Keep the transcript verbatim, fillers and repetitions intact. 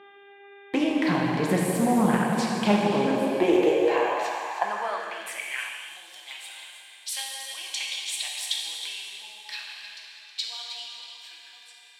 Being kind is a small act capable of big impact, and the world needs it now more than ever. So we're taking steps toward being more kind to our people through